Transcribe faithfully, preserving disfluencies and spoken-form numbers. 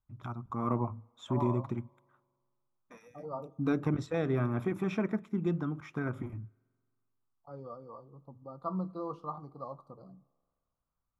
بتاعت الكهرباء، اه سويدي اه الكتريك. ايوه عارف. ده كمثال يعني، في في شركات كتير جدا ممكن تشتغل فيها. ايوه ايوه ايوه، طب كمل كده واشرح لي كده اكتر يعني.